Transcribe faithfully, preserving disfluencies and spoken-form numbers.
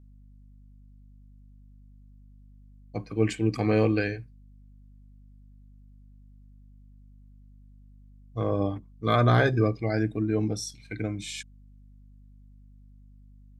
ما بتاكلش فول وطعمية ولا ايه؟ اه لا، انا عادي باكله عادي كل يوم، بس الفكرة مش